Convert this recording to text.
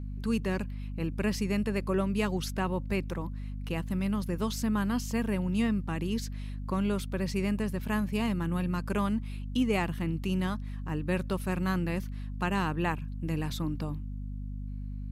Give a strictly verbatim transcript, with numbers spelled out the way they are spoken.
Twitter, el presidente de Colombia, Gustavo Petro, que hace menos de dos semanas se reunió en París con los presidentes de Francia, Emmanuel Macron, y de Argentina, Alberto Fernández, para hablar del asunto.